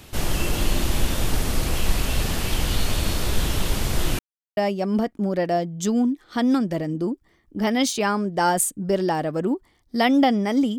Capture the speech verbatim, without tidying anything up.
ಎಂಬತ್ತ್ಮೂರರ June ಹನ್ನೊಂದರಂದು ಘನಶ್ಯಾಮ್ ದಾಸ್ ಬಿರ್ಲಾರವರು ಲಂಡನ್‌ನಲ್ಲಿ